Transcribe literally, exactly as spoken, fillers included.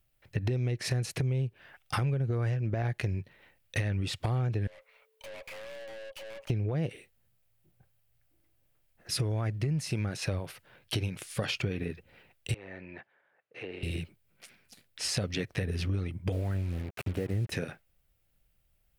that didn't make sense to me, I'm going to go ahead and back and, and respond in a way. So I didn't see myself getting frustrated in a subject that is really boring and can get into